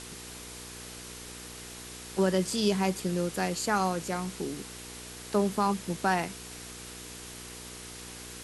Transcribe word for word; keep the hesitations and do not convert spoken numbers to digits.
我的记忆还停留在《笑傲江湖》、东方不败。